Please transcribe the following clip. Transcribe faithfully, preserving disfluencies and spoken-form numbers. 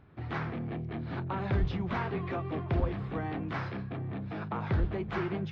I heard you had a couple boyfriends. I heard they didn't